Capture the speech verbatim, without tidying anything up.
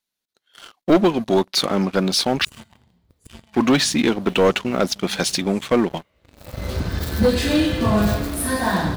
Obere Burg zu einem Renaissance, wodurch sie ihre Bedeutung als Befestigung verlor. The tree for Sadan.